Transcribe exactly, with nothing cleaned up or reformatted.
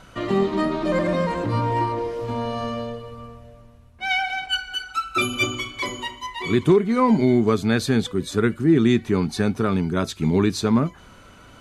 Liturgijom u Vaznesenskoj crkvi, litijom centralnim gradskim ulicama,